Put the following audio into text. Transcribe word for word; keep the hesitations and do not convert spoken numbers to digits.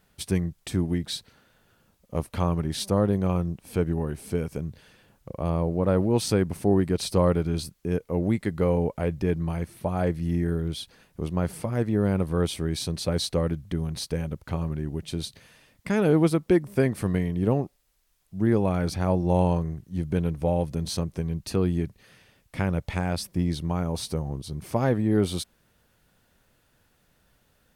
interesting two weeks of comedy starting on February fifth. And uh, what I will say before we get started is it, a week ago I did my five years. It was my five-year anniversary since I started doing stand-up comedy, which is kind of, it was a big thing for me. And you don't realize how long you've been involved in something until you kind of pass these milestones. And five years is